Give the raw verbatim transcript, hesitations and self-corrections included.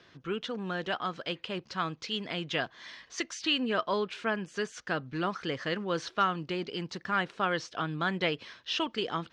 brutal murder of a Cape Town teenager. sixteen-year-old Franziska Blochleger was found dead in Tokai Forest on Monday, shortly after